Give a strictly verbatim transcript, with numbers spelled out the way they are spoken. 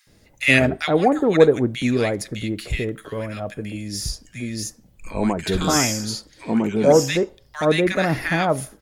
And I wonder what it would be like to be a kid growing up in these these oh my goodness times. Oh my goodness. Are they are they going to have